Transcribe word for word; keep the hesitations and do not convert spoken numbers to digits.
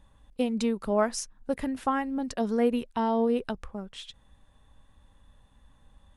In due course, the confinement of Lady Aoi approached.